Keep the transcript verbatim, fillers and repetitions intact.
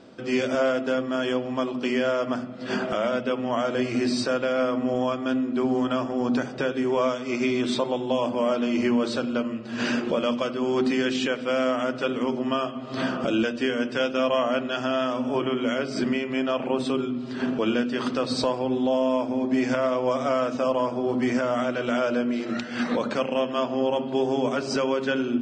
آدم يوم القيامة آدم عليه السلام ومن دونه تحت لوائه صلى الله عليه وسلم. ولقد أوتي الشفاعة العظمى التي اعتذر عنها أولو العزم من الرسل، والتي اختصه الله بها وآثره بها على العالمين، وكرمه ربه عز وجل